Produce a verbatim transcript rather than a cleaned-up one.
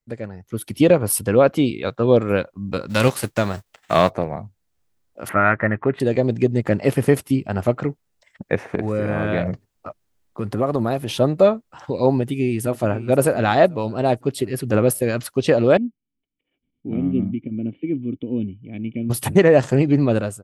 ده كان فلوس كتيرة، بس دلوقتي يعتبر ب- ده رخص الثمن. اه طبعا. فكان الكوتش ده جامد جدا، كان اف خمسين انا فاكره. اف خمسين اه جامد. وكنت باخده معايا في الشنطة واول ما تيجي يصفر جرس الالعاب بقوم انا الكوتش الاسود ده، لابس لابس كوتش الالوان وانزل مم. بيه، كان بنفسجي في برتقاني يعني، كان مستحيل يدخلني بيه المدرسة.